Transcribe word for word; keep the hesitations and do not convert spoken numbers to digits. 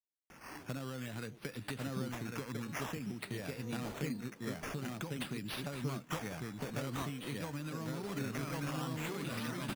I know Romeo had a bit of difficulty getting difficulty yeah. getting him. I think it yeah. got to him so much. Yeah. But he got him in the wrong order.